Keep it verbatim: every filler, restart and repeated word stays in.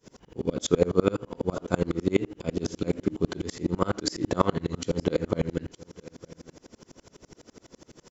whatsoever or what time is it. I just like to go to the cinema to sit down and enjoy the environment.